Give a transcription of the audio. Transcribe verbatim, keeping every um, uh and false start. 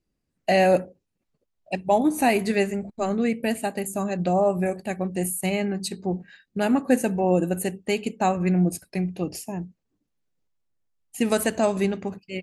É, é bom sair de vez em quando e prestar atenção ao redor, ver o que tá acontecendo. Tipo, não é uma coisa boa você ter que estar ouvindo música o tempo todo, sabe? Se você tá ouvindo porque